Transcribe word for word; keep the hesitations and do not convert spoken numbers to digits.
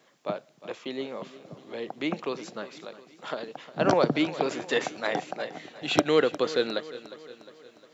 but the feeling of where being close is nice. Like I, I don't know what being close is just nice. Like you should know the person. Like